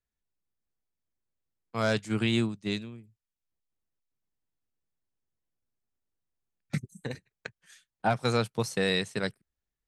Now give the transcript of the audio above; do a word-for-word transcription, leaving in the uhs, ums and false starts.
Ouais, du riz ou des nouilles. Après ça, je pense que c'est c'est la